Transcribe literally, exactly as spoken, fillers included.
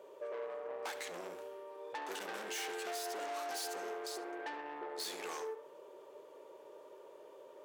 اکنون دل من شکسته و خسته است، زیرا